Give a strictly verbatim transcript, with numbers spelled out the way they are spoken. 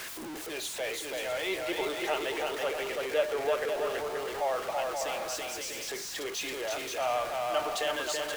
in his face. You know, any people who kind of make it look like they can do that, they're working, working really hard behind the scenes to, to achieve that. Uh, number ten was